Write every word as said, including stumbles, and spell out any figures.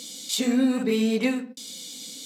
Shoo-be-doo.